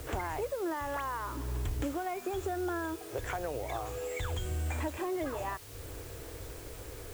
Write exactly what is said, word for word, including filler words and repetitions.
来。你怎么来了？你过来健身吗？在看着我啊。他看着你啊。